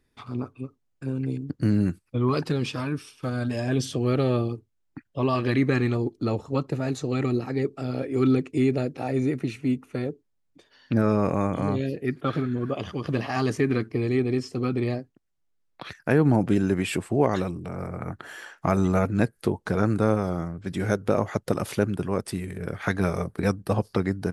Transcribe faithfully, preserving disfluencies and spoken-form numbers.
لا لا يعني امم. الوقت انا مش عارف، آه، العيال الصغيره طلعه غريبه يعني. لو لو خبطت في عيل صغير ولا حاجه يبقى يقول لك ايه ده، انت عايز يقفش فيك، فاهم؟ اه اه اه. إيه، انت واخد الموضوع، واخد الحياه على صدرك كده ليه؟ ده لسه بدري يعني. ايوه، ما هو بي- اللي بيشوفوه على ال على النت والكلام ده، فيديوهات بقى وحتى الافلام دلوقتي، حاجه بجد هابطه جدا